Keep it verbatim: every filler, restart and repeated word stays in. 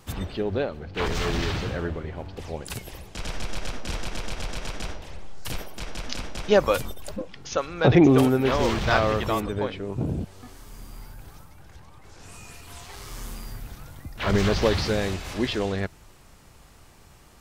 you kill them. If they're idiots, then everybody helps the point. Yeah, but some medics I think don't know the power of the individual. The I mean, that's like saying we should only have